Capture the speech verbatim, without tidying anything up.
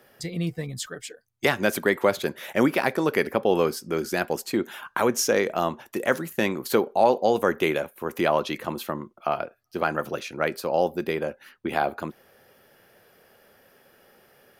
to anything in Scripture? Yeah, that's a great question. And we can, I can look at a couple of those those examples too. I would say um, that everything, so all, all of our data for theology comes from uh, divine revelation, right? So all of the data we have comes